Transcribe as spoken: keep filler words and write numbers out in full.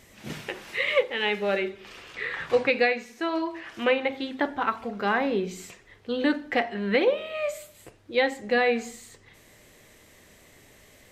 And I bought it. Okay guys, so may nakita pa ako guys. Look at this. Yes guys.